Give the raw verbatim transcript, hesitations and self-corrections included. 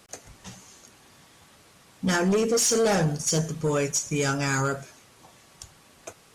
"Now leave us alone," said the boy to the young Arab.